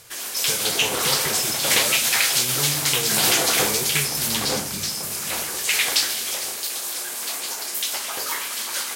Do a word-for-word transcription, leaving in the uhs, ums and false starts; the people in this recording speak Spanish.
Se recordó que se estaba haciendo uso de muchos cohetes y muchas pistas.